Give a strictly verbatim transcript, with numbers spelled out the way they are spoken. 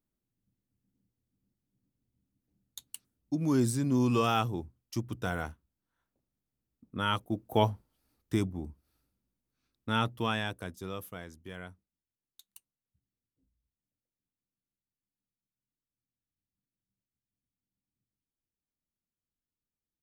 Ụmụ ezinụlọ ahụ jupụtara n'akụkụ tebụl, na-atụ anya ka jollof rice bịara.